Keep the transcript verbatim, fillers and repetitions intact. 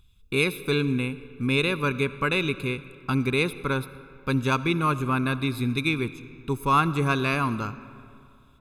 ਇਸ ਫਿਲਮ ਨੇ ਮੇਰੇ ਵਰਗੇ ਪੜ੍ਹੇ ਲਿਖੇ ਅੰਗਰੇਜ਼-ਪ੍ਰਸਤ ਪੰਜਾਬੀ ਨੌਜਵਾਨਾਂ ਦੀ ਜ਼ਿੰਦਗੀ ਵਿੱਚ ਤੂਫਾਨ ਜਿਹਾ ਲੈ ਆਉਂਦਾ.